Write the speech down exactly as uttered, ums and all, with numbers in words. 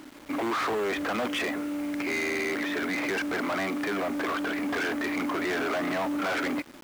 Curso esta noche que el servicio es permanente durante los trescientos sesenta y cinco días del año, las veinticuatro